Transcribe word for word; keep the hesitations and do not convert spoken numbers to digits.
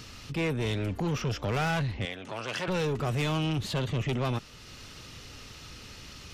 que del curso escolar, el consejero de Educación, Sergio Silva